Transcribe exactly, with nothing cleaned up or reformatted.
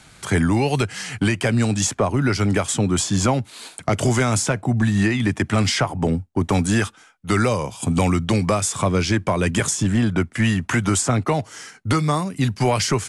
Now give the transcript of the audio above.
très lourde. Les camions disparus, le jeune garçon de six ans a trouvé un sac oublié. Il était plein de charbon, autant dire de l'or, dans le Donbass ravagé par la guerre civile depuis plus de cinq ans. Demain, il pourra chauffer